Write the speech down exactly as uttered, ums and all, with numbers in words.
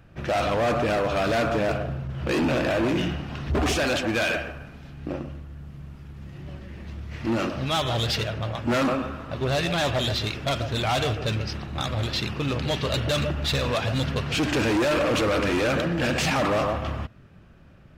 كأخواتها وخالاتها فإن يعني مستأنس بذلك. نعم. نعم. ما ظهر له شيء المرأة. نعم. أقول هذه ما يظهر له شيء، فاقة العادة والتلميذ ما ظهر له شيء، كله مطلق الدم شيء واحد مطلق. ستة أيام أو سبعة أيام تتحرى